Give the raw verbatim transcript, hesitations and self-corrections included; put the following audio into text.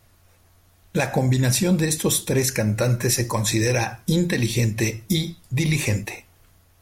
La combinación de estos tres cantantes se considera inteligente y diligente.